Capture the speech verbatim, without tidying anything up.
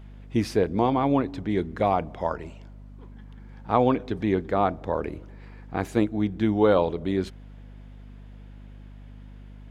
He said, Mom, I want it to be a God party. I want it to be a God party. I think we do well to be as